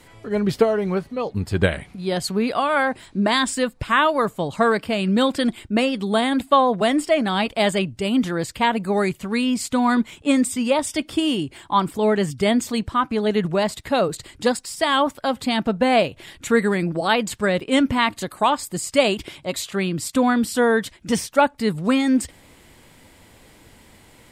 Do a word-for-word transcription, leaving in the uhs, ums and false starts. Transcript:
We're going to be starting with Milton today. Yes, we are. Massive, powerful Hurricane Milton made landfall Wednesday night as a dangerous Category three storm in Siesta Key on Florida's densely populated west coast, just south of Tampa Bay, triggering widespread impacts across the state, extreme storm surge, destructive winds,